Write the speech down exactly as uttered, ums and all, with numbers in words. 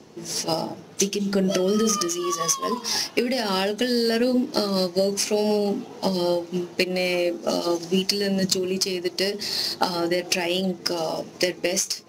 if uh, we can control this disease as well. ഇവിടെ ആളുകളെല്ലാവരും work from പിന്നെ വീട്ടിൽ നിന്ന് ജോലി ചെയ്തിട്ട് they are trying uh, their best